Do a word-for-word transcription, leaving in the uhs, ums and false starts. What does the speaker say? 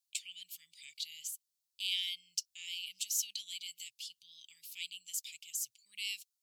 trauma-informed practice. And I am just so delighted that people are finding this podcast supportive.